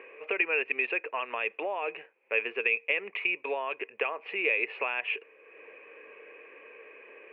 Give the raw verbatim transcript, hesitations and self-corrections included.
thirty minutes of music on my blog by visiting mtblog.ca slash